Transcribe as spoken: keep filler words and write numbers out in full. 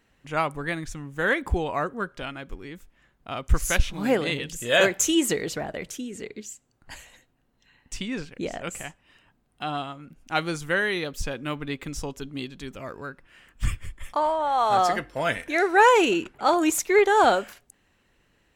job. We're getting some very cool artwork done, I believe. Uh, professionally Spoilers. made. Yeah. Or teasers, rather. Teasers. Teasers? Yes. Okay. Um, I was very upset nobody consulted me to do the artwork. Oh, that's a good point. You're right. Oh, we screwed up.